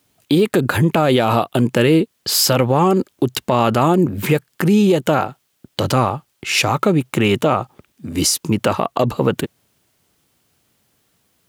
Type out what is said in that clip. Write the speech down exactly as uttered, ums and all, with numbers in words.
एकघण्टायाः अन्तरे सर्वान् उत्पादान् व्यक्रीयत तदा शाकविक्रेता विस्मितः अभवत्।